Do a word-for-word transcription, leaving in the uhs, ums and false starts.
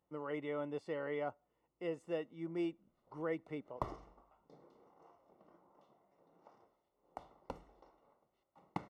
the radio in this area is that you meet great people.